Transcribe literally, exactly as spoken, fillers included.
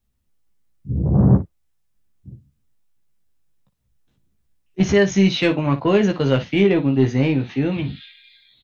E você assiste alguma coisa com a sua filha, algum desenho, filme?